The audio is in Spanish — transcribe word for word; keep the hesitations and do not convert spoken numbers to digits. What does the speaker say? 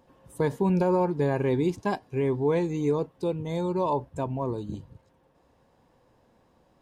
Fue fundador de la revista "Revue d'Otto Neuro Ophthalmologie".